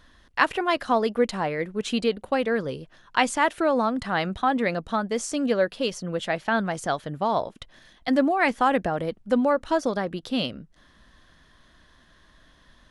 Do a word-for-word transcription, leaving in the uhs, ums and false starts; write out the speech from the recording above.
After my colleague retired, which he did quite early, I sat for a long time pondering upon this singular case in which I found myself involved, and the more I thought about it, the more puzzled I became.